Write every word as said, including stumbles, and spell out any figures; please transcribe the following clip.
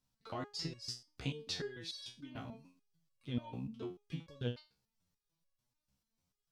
artists, painters, you know, you know, the people that